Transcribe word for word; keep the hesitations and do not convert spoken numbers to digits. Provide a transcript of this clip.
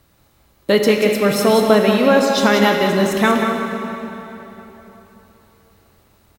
The tickets were sold by the U S China Business Council.